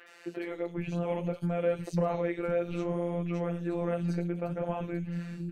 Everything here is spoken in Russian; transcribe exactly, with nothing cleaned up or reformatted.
Как обычно, на воротах Мерет справа играет Джо, Джованни Ди Лоренцо, капитан команды.